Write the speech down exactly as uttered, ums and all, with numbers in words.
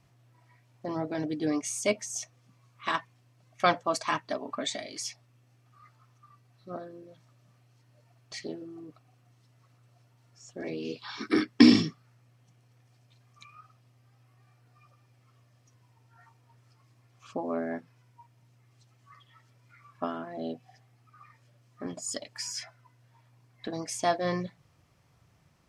Then we're going to be doing six half front post half double crochets. One, two, three, four, five, and six. Doing seven